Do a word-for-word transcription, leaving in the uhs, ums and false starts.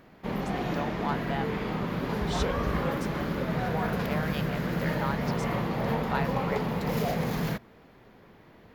because I don't want them shaking it or burying it with their non-disposable biodegradable tool.